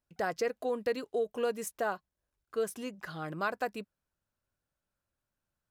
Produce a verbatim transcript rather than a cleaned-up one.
सीटाचेर कोण तरी ओंकलो दिसता. कसली घाण मारता ती.